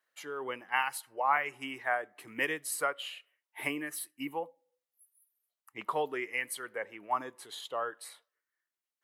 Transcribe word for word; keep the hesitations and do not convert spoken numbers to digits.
when asked why he had committed such heinous evil, he coldly answered that he wanted to start